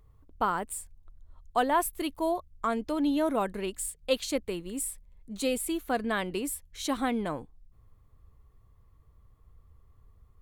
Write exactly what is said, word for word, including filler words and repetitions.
पाच ऑलास्त्रिको आंतोनियो रॉड्रिग्ज एकशे तेवीस जेसी फर्नांडिस शहाण्णव